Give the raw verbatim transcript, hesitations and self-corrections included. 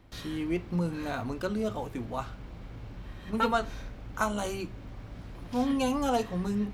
ชีวิตมึงอ่ะมึงก็เลือกเอาสิวะมึงจะมาอะไรงงแงงอะไรของมึง